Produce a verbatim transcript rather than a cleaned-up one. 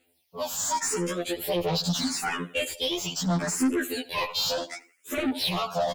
With six hundred flavors to choose from, it's easy to make a superfood pet shake. From chocolate